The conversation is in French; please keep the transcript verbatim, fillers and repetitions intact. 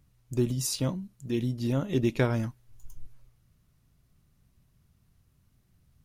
des Lyciens, des Lydiens et des Cariens.